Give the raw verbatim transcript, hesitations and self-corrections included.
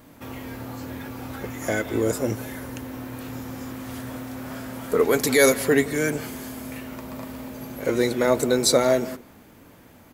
Pretty happy with them. But it went together pretty good. Everything's mounted inside.